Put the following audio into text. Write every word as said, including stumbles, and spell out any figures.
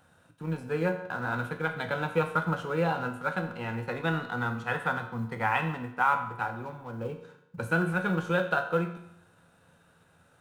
تونس ديّة أنا أنا فاكر إحنا كلنا فيها فراخ مشوية، أنا الفراخ ال يعني تقريبًا أنا مش عارف أنا كنت جعان من التعب بتاع اليوم والّا إيه، بس أنا الفراخ المشوية بتاعة قرية